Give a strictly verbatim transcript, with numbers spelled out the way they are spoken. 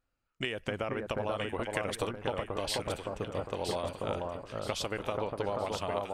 Niin, ettei tarvitse tavallaan niin kerrasta lopettaa sitä tavallaan kassavirtaa tuottavaa vanhaa